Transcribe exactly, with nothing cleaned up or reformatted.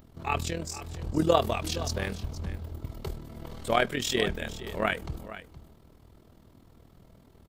Options? We love options, man. So I appreciate that. All right.